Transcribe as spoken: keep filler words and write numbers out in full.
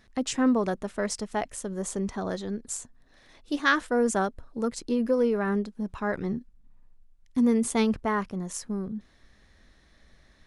I trembled at the first effects of this intelligence. He half rose up, looked eagerly around the apartment, and then sank back in a swoon.